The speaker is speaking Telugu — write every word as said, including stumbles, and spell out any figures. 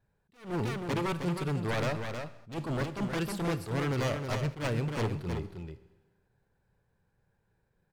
పరివర్తించడం ద్వారా మీకు మొత్తం పరిశ్రమ ధోరణుల అభిప్రాయం కలుగుతుంది.